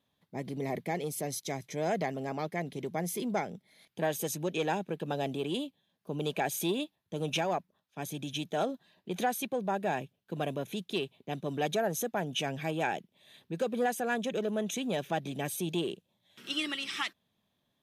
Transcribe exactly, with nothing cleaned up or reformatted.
bagi melahirkan insan sejahtera dan mengamalkan kehidupan seimbang. Teras tersebut ialah perkembangan diri, komunikasi, tanggungjawab, fasi digital, literasi pelbagai, kemahiran berfikir dan pembelajaran sepanjang hayat. Berikut penjelasan lanjut oleh Menterinya Fadlina Siddiq. Ingin melihat